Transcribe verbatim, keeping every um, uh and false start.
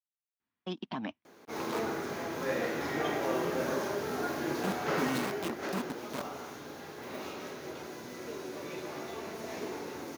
炒め。